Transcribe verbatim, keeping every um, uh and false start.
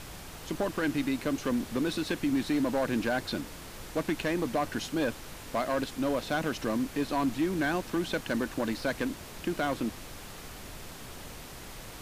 Support for M P B comes from the Mississippi Museum of Art in Jackson. What Became of Doctor Smith by artist Noah Satterstrom is on view now through September twenty-second, two thousand